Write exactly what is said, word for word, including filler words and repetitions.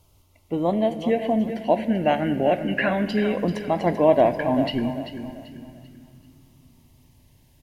Besonders hiervon betroffen waren Wharton County und Matagorda County.